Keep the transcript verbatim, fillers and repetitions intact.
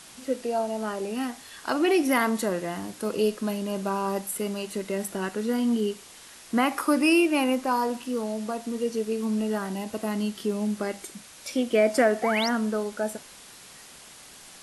छुट्टियाँ होने वाली हैं। अब मेरे एग्ज़ाम चल रहे हैं तो एक महीने बाद से मेरी छुट्टियाँ स्टार्ट हो जाएंगी। मैं खुद ही नैनीताल की हूँ बट मुझे जब भी घूमने जाना है, पता नहीं क्यों, बट ठीक है चलते हैं हम लोगों का सब